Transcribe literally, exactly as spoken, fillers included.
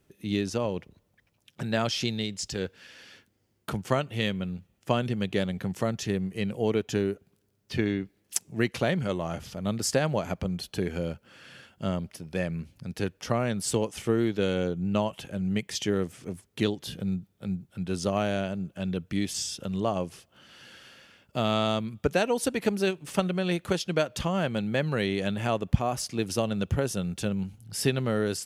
years old. And now she needs to confront him and find him again and confront him in order to to reclaim her life and understand what happened to her, um, to them, and to try and sort through the knot and mixture of, of guilt and, and, and desire and, and abuse and love. Um, but that also becomes a fundamentally a question about time and memory and how the past lives on in the present. And cinema is